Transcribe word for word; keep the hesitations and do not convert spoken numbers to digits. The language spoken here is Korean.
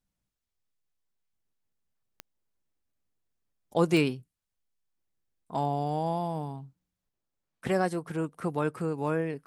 어디? 어, 그래가지고 그, 그 뭘, 그 뭘,